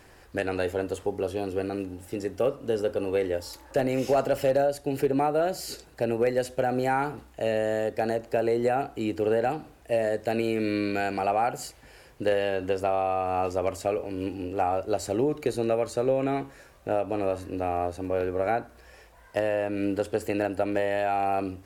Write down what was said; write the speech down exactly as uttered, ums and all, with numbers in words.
Venen de diferents poblacions, venen fins i tot des de Canovelles. Tenim quatre feres confirmades, Canovelles, Premià, eh, Canet, Calella i Tordera. Eh, tenim eh, malabars, de, des de, de Barcelona, la, la Salut, que són de Barcelona, de, bueno, de, de Sant Boi de Llobregat. Eh, després tindrem també eh,